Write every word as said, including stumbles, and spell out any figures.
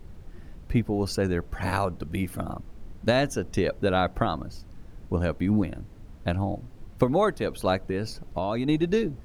people will say they're proud to be from. That's a tip that I promise will help you win at home. For more tips like this, all you need to do